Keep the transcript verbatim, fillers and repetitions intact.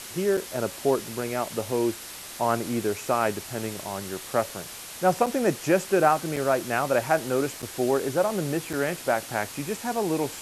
here and a port to bring out the hose on either side depending on your preference. Now, something that just stood out to me right now that I hadn't noticed before is that on the Mister Ranch backpacks, you just have a little